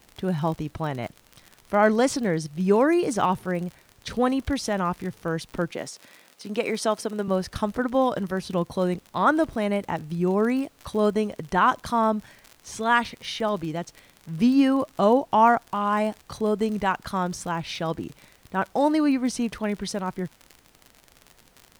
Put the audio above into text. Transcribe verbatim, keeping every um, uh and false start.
to a healthy planet. For our listeners, Vuori is offering twenty percent off your first purchase. So you can get yourself some of the most comfortable and versatile clothing on the planet at vuoriclothing.com slash Shelby. That's V-U-O-R-I clothing.com slash Shelby. Not only will you receive twenty percent off your